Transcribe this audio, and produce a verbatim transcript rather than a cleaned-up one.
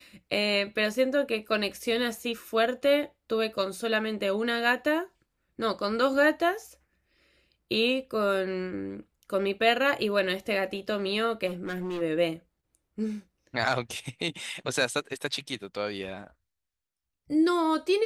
Eh, pero siento que conexión así fuerte tuve con solamente una gata, no, con dos gatas y con, con mi perra y bueno, este gatito mío que es más mi bebé. Ah, ok. O sea, está, está chiquito todavía. No, tiene